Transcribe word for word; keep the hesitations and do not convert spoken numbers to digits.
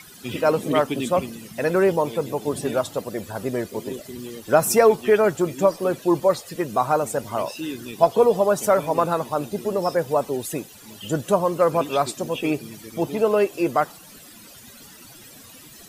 ঠিক আলোচনাৰ পিছত এনেদৰেই মন্তব্য কৰিছিল ৰাষ্ট্ৰপতি ভ্লাদিমিৰ পুটিন। ৰাছিয়া ইউক্ৰেইনৰ যুদ্ধক লৈ পূৰ্বৰ স্থিতিত বাহাল আছে ভাৰত। সকলো সমস্যাৰ সমাধান শান্তিপূৰ্ণভাৱে হোৱাটো উচিত। যুদ্ধ সন্দৰ্ভত ৰাষ্ট্ৰপতি পুটিনলৈ এই বাৰ্তা